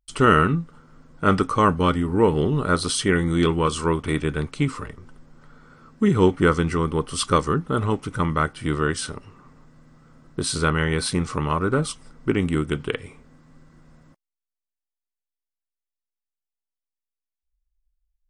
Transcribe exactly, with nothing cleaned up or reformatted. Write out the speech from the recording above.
turn and the car body roll as the steering wheel was rotated and keyframed. We hope you have enjoyed what was covered and hope to come back to you very soon. This is Amir Yassin from Autodesk, bidding you a good day.